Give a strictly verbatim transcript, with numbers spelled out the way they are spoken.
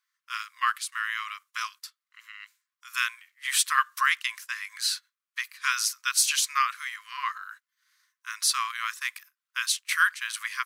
uh, Marcus Mariota built. Mm-hmm. Then you start breaking things because that's just not who you are. And so, you know, I think as churches we have